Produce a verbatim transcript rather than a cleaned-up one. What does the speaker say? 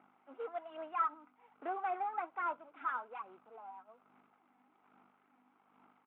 ที่วันนี้หรือยังรู้ไหมเรื่องนางกายเป็นข่าวใหญ่ไปแล้ว